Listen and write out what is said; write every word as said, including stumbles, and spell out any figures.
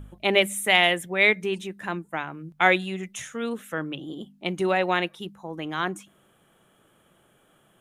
And it says, where did you come from? Are you true for me? And do I want to keep holding on to you?